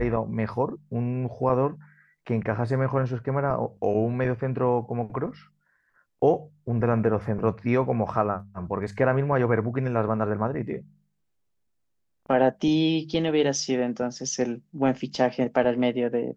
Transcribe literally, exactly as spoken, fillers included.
ido mejor, un jugador que encajase mejor en su esquema era o, o un mediocentro como Kroos o un delantero centro, tío, como Haaland, porque es que ahora mismo hay overbooking en las bandas del Madrid, tío. Para ti, ¿quién hubiera sido entonces el buen fichaje para el medio de,